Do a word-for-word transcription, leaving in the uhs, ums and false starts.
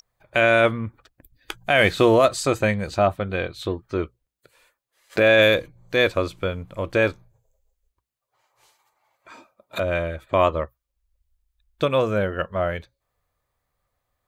Um. Anyway, so that's the thing that's happened. There. So the dead dead husband or dead uh father. Don't know they got married.